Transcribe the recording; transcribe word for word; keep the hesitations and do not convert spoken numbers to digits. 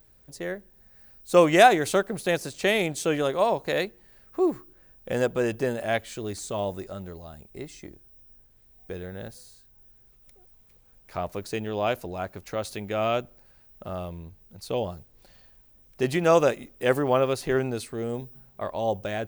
here. So yeah, your circumstances change, so you're like, oh, okay, whew. And that, but it didn't actually solve the underlying issue. Bitterness, conflicts in your life, a lack of trust in God, um, and so on. Did you know that every one of us here in this room are all bad